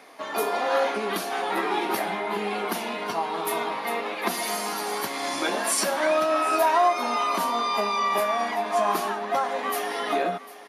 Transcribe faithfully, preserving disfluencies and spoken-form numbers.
มันเธอแล้วมันควรต้องเดินจากไป